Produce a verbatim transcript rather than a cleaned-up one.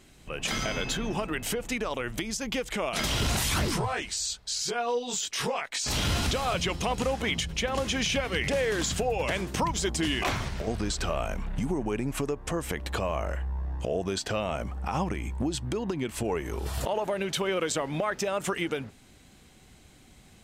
And a two hundred fifty dollar Visa gift card. Price sells trucks. Dodge of Pompano Beach challenges Chevy, dares Ford, and proves it to you. All this time, you were waiting for the perfect car. All this time, Audi was building it for you. All of our new Toyotas are marked down for even